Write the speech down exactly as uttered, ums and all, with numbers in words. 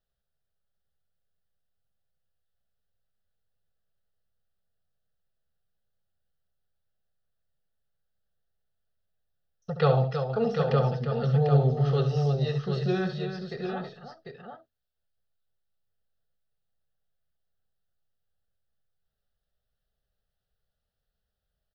cent quarante. Comment cent quarante? Vous, vous choisissez tous le... Hein? Hein?